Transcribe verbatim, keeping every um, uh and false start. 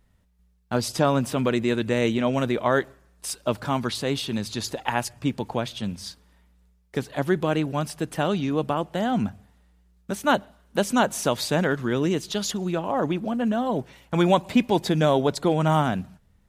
I was telling somebody the other day, you know, one of the arts of conversation is just to ask people questions, because everybody wants to tell you about them. That's not that's not self-centered, really. It's just who we are. We want to know, and we want people to know what's going on.